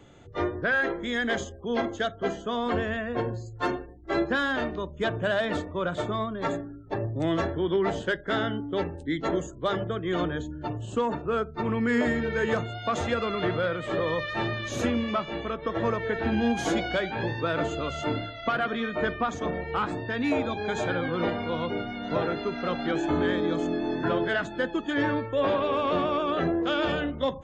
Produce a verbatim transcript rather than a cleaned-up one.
de quien escucha tus sones, tango que atraes corazones con tu dulce canto y tus bandoneones. Sos de un humilde y espaciado el universo, sin más protocolo que tu música y tus versos. Para abrirte paso has tenido que ser brujo, por tus propios medios lograste tu triunfo. Tango